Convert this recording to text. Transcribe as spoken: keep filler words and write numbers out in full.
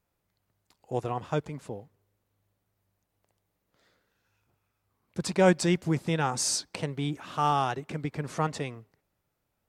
or that I'm hoping for. But to go deep within us can be hard. It can be confronting.